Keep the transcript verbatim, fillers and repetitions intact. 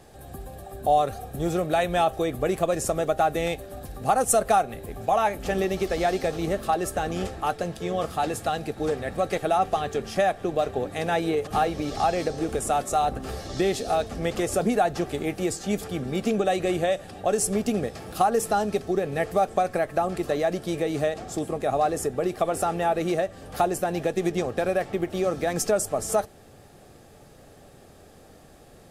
और news room live में आपको एक बड़ी खबर इस समय बता दें, भारत सरकार ने एक बड़ा एक्शन लेने की तैयारी कर ली है खालिस्तानी आतंकियों और खालिस्तान के पूरे नेटवर्क के खिलाफ। पांच और छह अक्टूबर को एनआईए, आईबी, आरएडब्ल्यू के साथ साथ देश में के सभी राज्यों के एटीएस चीफ्स की मीटिंग बुलाई गई है और इस मीटिंग में खालिस्तान के पूरे नेटवर्क पर क्रैकडाउन की तैयारी की गई है। सूत्रों के हवाले से बड़ी खबर सामने आ रही है, खालिस्तानी गतिविधियों, टेरर एक्टिविटी और गैंगस्टर्स पर सख्त